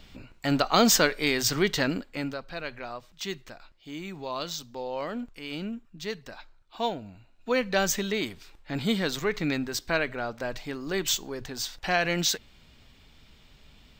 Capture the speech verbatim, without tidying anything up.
And the answer is written in the paragraph Jeddah. He was born in Jeddah, home. Where does he live? And he has written in this paragraph that he lives with his parents.